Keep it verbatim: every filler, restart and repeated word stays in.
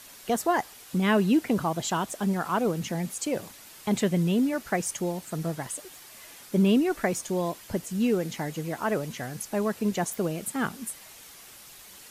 Guess what? Now you can call the shots on your auto insurance too. Enter the Name Your Price tool from Progressive. The Name Your Price tool puts you in charge of your auto insurance by working just the way it sounds.